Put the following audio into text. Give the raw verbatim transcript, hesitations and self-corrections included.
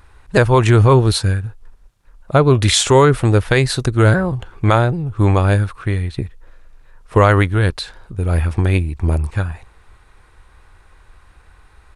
Therefore Jehovah said, I will destroy from the face of the ground man whom I have created, for I regret that I have made mankind.